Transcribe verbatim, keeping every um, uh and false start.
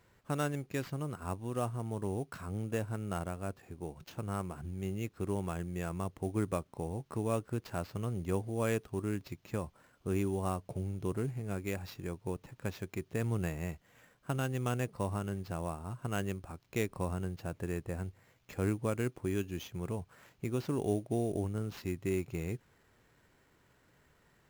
하나님께서는 아브라함으로 강대한 나라가 되고 천하 만민이 그로 말미암아 복을 받고 그와 그 자손은 여호와의 도를 지켜 의와 공도를 행하게 하시려고 택하셨기 때문에 하나님 안에 거하는 자와 하나님 밖에 거하는 자들에 대한 결과를 보여주시므로 이것을 오고 오는 세대에게